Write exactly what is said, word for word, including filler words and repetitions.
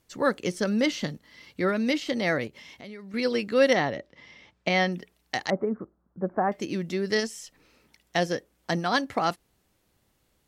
It's work. It's a mission. You're a missionary, and you're really good at it. And I think the fact that you do this as a, a nonprofit